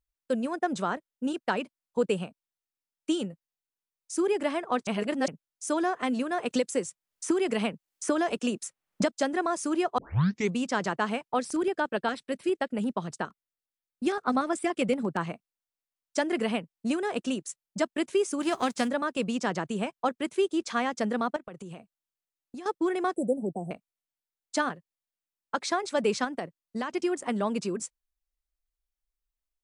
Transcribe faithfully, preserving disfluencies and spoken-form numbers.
तो न्यूनतम ज्वार नीप टाइड होते हैं। तीन, सूर्य ग्रहण और चंद्रग्रहण, सोलर एंड ल्यूनर एक्लिप्सिस। सूर्य ग्रहण, सोलर एक्लिप्स, जब चंद्रमा सूर्य और के बीच आ जाता है और सूर्य का प्रकाश पृथ्वी तक नहीं पहुंचता। यह अमावस्या के दिन होता है। चंद्र ग्रहण, ल्यूनर एक्लिप्स, जब पृथ्वी सूर्य और चंद्रमा के बीच आ जाती है और पृथ्वी की छाया चंद्रमा पर पड़ती है। यह पूर्णिमा के दिन होता है। चार, अक्षांश व देशांतर, लैटिट्यूड्स एंड लॉन्गिट्यूड्स।